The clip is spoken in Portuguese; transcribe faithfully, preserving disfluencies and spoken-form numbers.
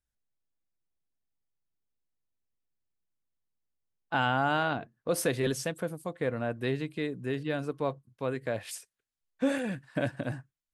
Ah, ou seja, ele sempre foi fofoqueiro, né? Desde que, desde antes do po- podcast.